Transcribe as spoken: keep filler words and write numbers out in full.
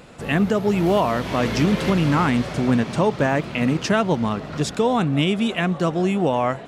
M W R by June twenty-ninth to win a tote bag and a travel mug. Just go on Navy M W R